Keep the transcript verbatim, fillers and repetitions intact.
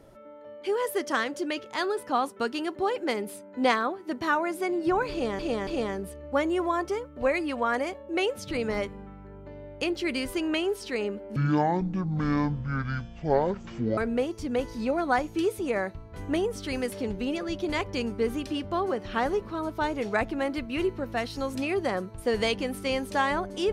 Who has the time to make endless calls booking appointments? Now, the power is in your hand, hand, hands. When you want it, where you want it, Mainstream it. Introducing Mainstream, the on-demand beauty platform made to make your life easier. Mainstream is conveniently connecting busy people with highly qualified and recommended beauty professionals near them so they can stay in style even